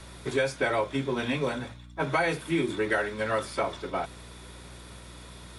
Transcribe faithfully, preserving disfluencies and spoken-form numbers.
suggests that all people in England have biased views regarding the North-South divide.